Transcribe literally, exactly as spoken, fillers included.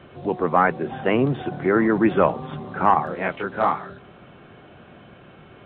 will provide the same superior results car after car.